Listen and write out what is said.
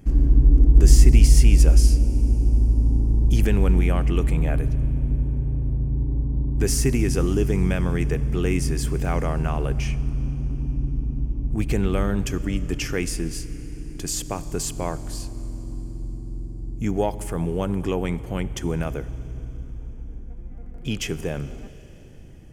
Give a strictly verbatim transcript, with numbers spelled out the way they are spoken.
The city sees us, even when we aren't looking at it. The city is a living memory that blazes without our knowledge. We can learn to read the traces, to spot the sparks. You walk from one glowing point to another, each of them